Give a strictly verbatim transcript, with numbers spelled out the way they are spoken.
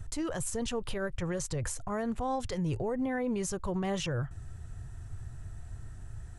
Two essential characteristics are involved in the ordinary musical measure.